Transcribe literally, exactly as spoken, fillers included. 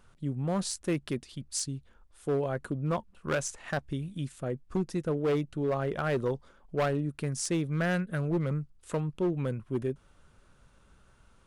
You must take it, Hepsy, for I could not rest happy if I put it away to lie idle, while you can save men and women from torment with it."